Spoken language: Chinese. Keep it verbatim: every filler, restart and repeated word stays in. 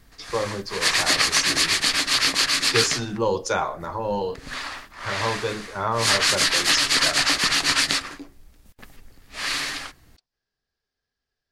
突然会做的菜就是就是肉燥，然后然后跟然后还有三杯鸡蛋。